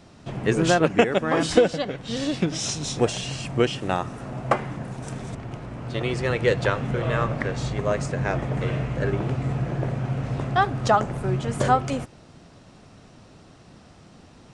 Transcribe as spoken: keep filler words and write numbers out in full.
Isn't that a beer brand? Bush, Bush, nah. Jenny's gonna get junk food now because she likes to have a, a leak. Not junk food, just healthy food.